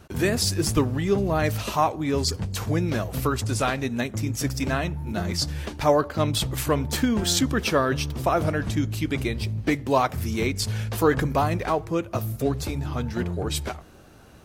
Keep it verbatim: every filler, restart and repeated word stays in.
This is the real-life Hot Wheels twin mill, first designed in nineteen sixty-nine. Nice. Power comes from two supercharged five hundred two cubic inch big block V eights for a combined output of fourteen hundred horsepower.